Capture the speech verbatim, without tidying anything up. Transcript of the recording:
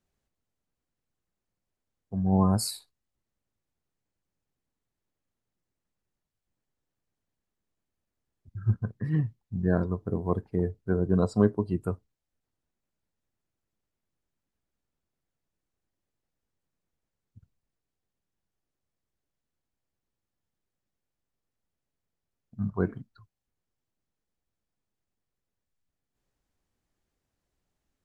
¿Cómo vas? Diablo, pero ¿por qué? Desayunaste muy poquito. Un huevito.